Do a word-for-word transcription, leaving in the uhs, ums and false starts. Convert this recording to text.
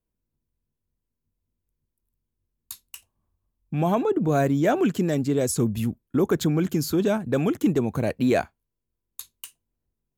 Muhammadu Buhari ya mulki Najeriya sau biyu, lokacin mulkin soja da mulkin dimokuraɗiyya.